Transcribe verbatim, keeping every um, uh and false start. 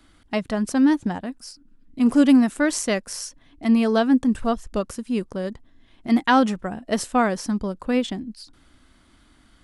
I've done some mathematics, including the first six and the eleventh and twelfth books of Euclid, and algebra as far as simple equations.